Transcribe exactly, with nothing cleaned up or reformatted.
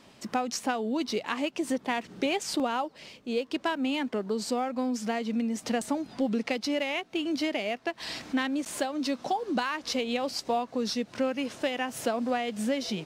Municipal de Saúde a requisitar pessoal e equipamento dos órgãos da administração pública direta e indireta na missão de combate aí aos focos de proliferação do Aedes aegypti.